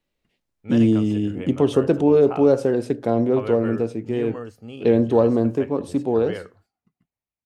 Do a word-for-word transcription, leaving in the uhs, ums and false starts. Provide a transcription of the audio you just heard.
Many consider Y, y him a por suerte veritable pude, pude talent. hacer ese cambio actualmente, However, así que rumors need to eventually eventualmente, cu- si reflect his podés, career.